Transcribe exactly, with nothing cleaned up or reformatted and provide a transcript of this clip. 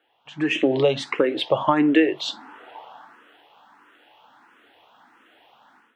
traditional lace plates behind it.